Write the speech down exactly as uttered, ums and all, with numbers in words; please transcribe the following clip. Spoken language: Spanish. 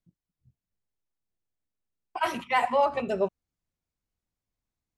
Ay, vos junto con